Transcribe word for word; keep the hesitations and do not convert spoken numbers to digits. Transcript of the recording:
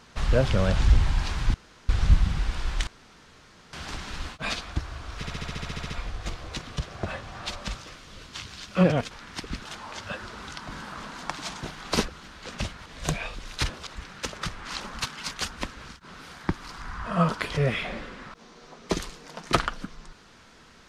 Definitely. Yeah. Okay.